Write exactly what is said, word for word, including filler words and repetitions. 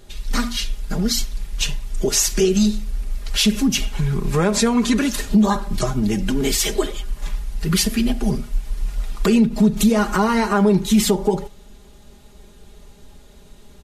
Taci, auzi? Ce? O sperii și fuge. Vroiam să iau un chibrit. Nu, Doamne Dumnezeule, trebuie să fii nebun. Păi în cutia aia am închis-o cu